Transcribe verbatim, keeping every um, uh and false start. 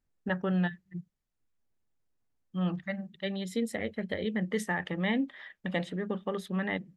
احنا كنا مم، كان كان ياسين ساعتها تقريبا تسعة كمان، ما كانش بياكل خالص ومنع